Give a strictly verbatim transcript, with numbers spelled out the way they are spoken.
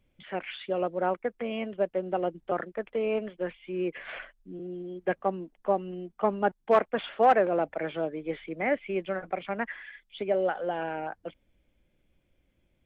inserció laboral que tens, depèn de l'entorn que tens, de si de com, com, com et portes fora de la presó, diguéssim, eh? Si ets una persona... O sigui, la, la,